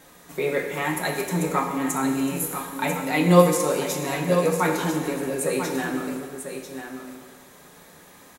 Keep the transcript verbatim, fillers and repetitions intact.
Favorite pants, I get tons of compliments on these. I, I know they're still H and M, but you'll find tons of differences at H and M.